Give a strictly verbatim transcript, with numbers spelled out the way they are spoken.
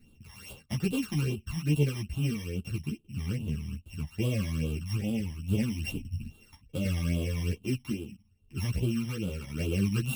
Après, je n'ai plus de maladies à traiter, qui parfois durant, durant le lycée, euh, et que j'introduisais la, la, la, la